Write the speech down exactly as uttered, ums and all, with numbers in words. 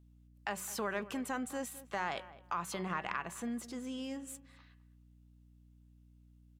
a sort of consensus that Austen had Addison's disease.